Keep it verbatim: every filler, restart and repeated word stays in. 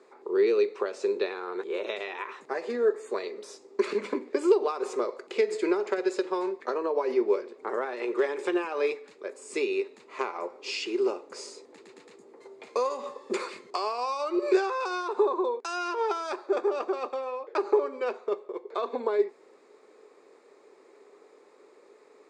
Really pressing down. Yeah. I hear flames. This is a lot of smoke. Kids, do not try this at home. I don't know why you would. All right, and grand finale. Let's see how she looks. Oh, oh no! Oh, oh no! Oh my